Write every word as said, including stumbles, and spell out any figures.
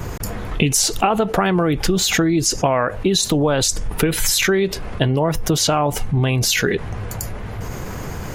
Its other primary two streets are east-to-west Fifth Street and north-to-south Main Street.